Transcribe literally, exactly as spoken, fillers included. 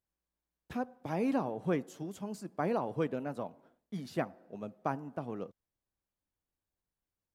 他百老汇橱窗是百老汇的那种意象，我们搬到了